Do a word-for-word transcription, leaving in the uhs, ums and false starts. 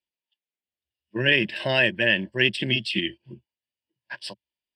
Great. Hi, Ben. Great to meet you. Absolutely.